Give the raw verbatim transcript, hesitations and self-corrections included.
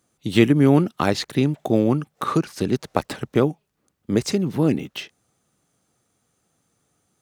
ییٚلہ میون ice cream کون کھٕر ژٔلتھ پتھر پیوٚو، مےٚ ژھیٚنۍ وٲنج۔